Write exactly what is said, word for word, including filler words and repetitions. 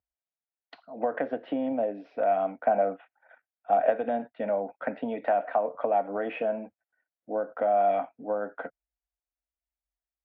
work as a team is um, kind of uh, evident. You know, continue to have co- collaboration, work, uh, work